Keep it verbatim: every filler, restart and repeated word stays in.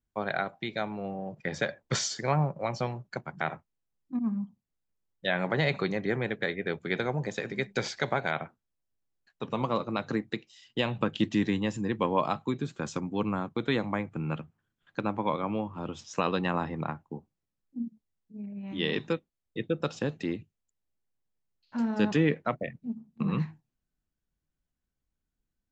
korek api kamu gesek, bes, emang langsung kebakar. Hmm. Ya, anggapannya egonya dia mirip kayak gitu. Begitu kamu gesek dikit, des, kebakar. Terutama kalau kena kritik yang bagi dirinya sendiri bahwa aku itu sudah sempurna, aku itu yang paling benar. Kenapa kok kamu harus selalu nyalahin aku? Hmm. Ya, ya, ya ya. itu itu terjadi. Uh, Jadi apa ya? Hmm.